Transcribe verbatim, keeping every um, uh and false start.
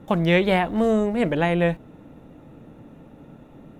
คนเยอะแยะมึงไม่เห็นเป็นไรเลย